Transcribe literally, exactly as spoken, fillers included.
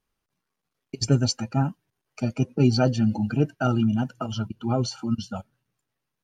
És de destacar que aquest paisatge en concret ha eliminat els habituals fons d'or.